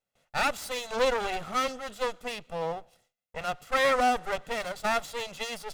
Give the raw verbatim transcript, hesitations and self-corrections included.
I've seen literally hundreds of people in a prayer of repentance. I've seen Jesus